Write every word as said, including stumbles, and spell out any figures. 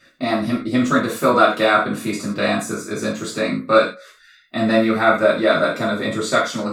And him him trying to fill that gap in Feast and Dance is, is interesting. But and then you have that, yeah, that kind of intersectional